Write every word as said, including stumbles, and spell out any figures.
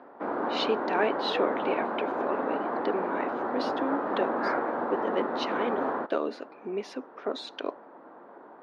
She died shortly after following the mifepristone dose with a vaginal dose of misoprostol.